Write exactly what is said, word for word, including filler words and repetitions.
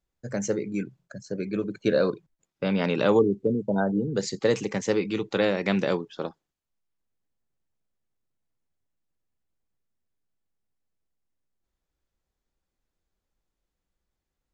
ده كان سابق جيله، كان سابق جيله بكتير قوي. فاهم يعني الاول والثاني كانوا عاديين، بس التالت اللي كان سابق جيله بطريقه جامده قوي بصراحه.